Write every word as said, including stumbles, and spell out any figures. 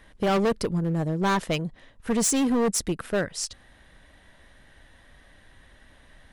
They all looked at one another, laughing, for to see who would speak first.